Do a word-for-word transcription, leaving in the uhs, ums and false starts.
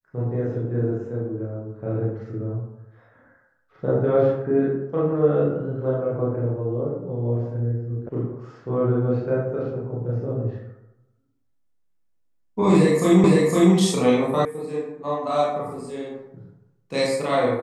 Não tenho a certeza se é legal, no caso em Portugal. Portanto, eu acho que pode não relembrar qualquer valor ou orçamento do carro, porque se for bastante, acho que não compensa o risco. Pois é que foi, muito- é que foi muito estranho. Não dá para fazer, não dá para fazer test drive.